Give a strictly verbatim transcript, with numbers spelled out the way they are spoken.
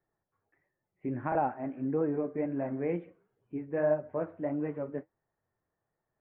Sinhala, an Indo-European language, is the first language of the